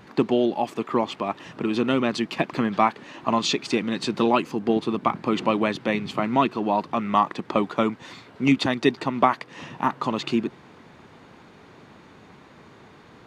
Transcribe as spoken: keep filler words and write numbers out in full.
the ball off the crossbar, but it was a Nomads who kept coming back, and on sixty-eight minutes a delightful ball to the back post by Wes Baines found Michael Wild unmarked to poke home. Newtown did come back at Connah's Quay, but